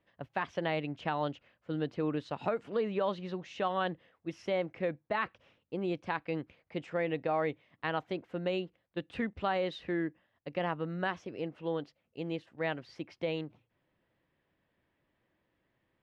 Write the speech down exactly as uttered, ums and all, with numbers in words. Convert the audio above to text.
a fascinating challenge for the Matildas. So hopefully the Aussies will shine with Sam Kerr back in the attack and Katrina Gorry. And I think for me, the two players who are going to have a massive influence in this round of sixteen